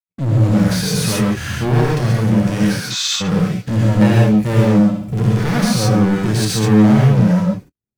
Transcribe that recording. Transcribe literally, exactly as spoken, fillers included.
accessory, we're talking about the accessory. And, and the Picasso is to remind them